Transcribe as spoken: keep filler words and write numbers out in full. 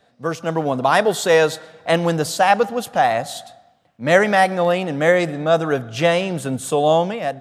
Verse number one, the Bible says, "And when the Sabbath was past, Mary Magdalene and Mary the mother of James and Salome had